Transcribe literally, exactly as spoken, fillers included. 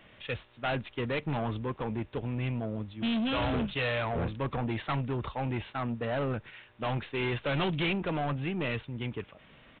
Festival du Québec, mais on se bat contre des tournées mondiaux. Mm-hmm. Donc, euh, on se bat contre des centres Vidéotron, des centres Bell. Donc, c'est un autre game, comme on dit, mais c'est une game qui est le fun.